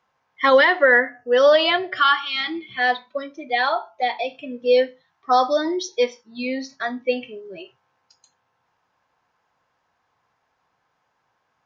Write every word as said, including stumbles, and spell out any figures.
However, William Kahan has pointed out that it can give problems if used unthinkingly.